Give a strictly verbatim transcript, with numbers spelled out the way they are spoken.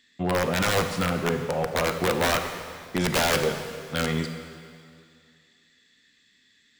Well, I know it's not a great ballpark. Whitlock, he's a guy that, I mean, he's